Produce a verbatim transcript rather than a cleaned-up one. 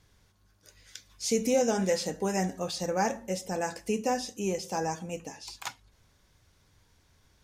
Sitio donde se pueden observar estalactitas y estalagmitas.